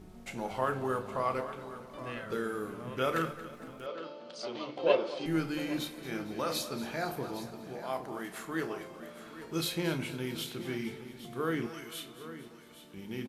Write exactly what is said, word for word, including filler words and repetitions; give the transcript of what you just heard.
hardware product. They're better. So quite a few of these, and less than half of them will operate freely. This hinge needs to be very loose. You need